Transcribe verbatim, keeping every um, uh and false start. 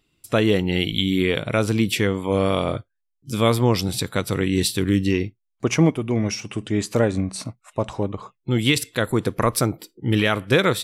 состояние и различия в возможностях, которые есть у людей. Почему ты думаешь, что тут есть разница в подходах? Ну, есть какой-то процент миллиардеров,